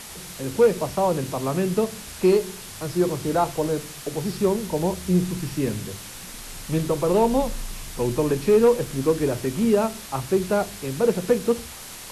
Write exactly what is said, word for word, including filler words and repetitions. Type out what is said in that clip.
el jueves pasado en el Parlamento, que han sido consideradas por la oposición como insuficientes. Milton Perdomo, productor lechero, explicó que la sequía afecta en varios aspectos,